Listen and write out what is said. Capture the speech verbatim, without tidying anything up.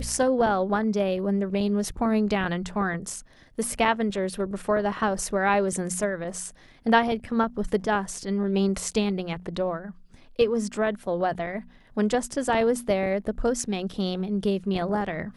so well one day when the rain was pouring down in torrents. The scavengers were before the house where I was in service, and I had come up with the dust and remained standing at the door. It was dreadful weather, when just as I was there, the postman came and gave me a letter.